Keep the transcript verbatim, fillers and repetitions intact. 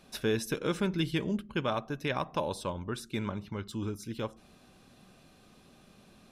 Feste, öffentliche und private Theaterensembles gehen manchmal zusätzlich auf